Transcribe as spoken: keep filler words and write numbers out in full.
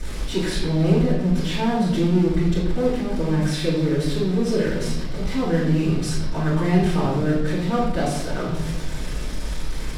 She explained that the child's duty would be to point out the wax figures to visitors, to tell their names, while her grandfather could help dust them.